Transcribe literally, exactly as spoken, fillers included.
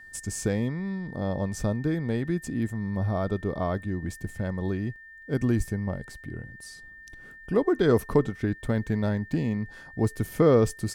it's the same uh, on Sunday. Maybe it's even harder to argue with the family, at least in my experience. Global Day of Code Retreat twenty nineteen was the first to